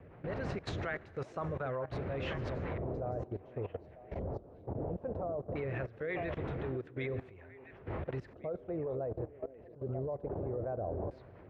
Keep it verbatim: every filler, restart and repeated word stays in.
Let us extract the sum of our observations on the anxiety of fear. Infantile fear has very little to do with real fear, but is closely related to the neurotic fear of adults.